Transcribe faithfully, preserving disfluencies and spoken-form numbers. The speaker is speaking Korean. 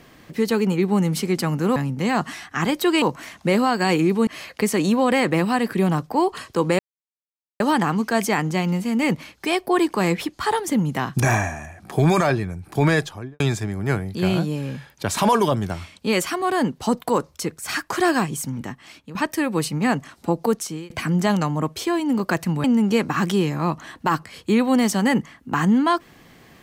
대표적인 일본 음식일 정도로 인데요. 아래쪽에 매화가 일본 그래서 이월에 매화를 그려놨고 또 매 매화 나무까지 앉아있는 새는 꾀꼬리과의 휘파람새입니다. 네. 봄을 알리는 봄의 전령인 셈이군요. 그러니까. 예, 예. 자, 삼월로 갑니다. 예, 삼월은 벚꽃, 즉 사쿠라가 있습니다. 이 화투를 보시면 벚꽃이 담장 너머로 피어 있는 것 같은 모양 있는 게 막이에요. 막 일본에서는 만막